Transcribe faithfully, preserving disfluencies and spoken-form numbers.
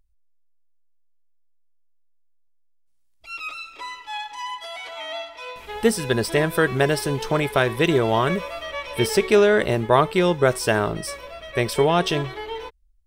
This has been a Stanford Medicine twenty-five video on vesicular and bronchial breath sounds. Thanks for watching.